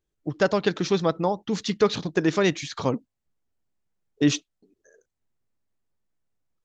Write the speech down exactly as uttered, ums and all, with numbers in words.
ou t'attends quelque chose maintenant, t'ouvres TikTok sur ton téléphone et tu scrolles. Et je-